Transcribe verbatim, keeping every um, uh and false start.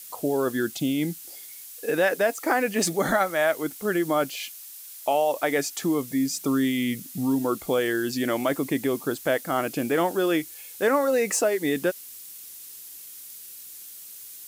core of your team. That that's kind of just where I'm at with pretty much all, I guess, two of these three rumored players. You know, Michael Kidd-Gilchrist, Pat Connaughton. They don't really, they don't really excite me. It does.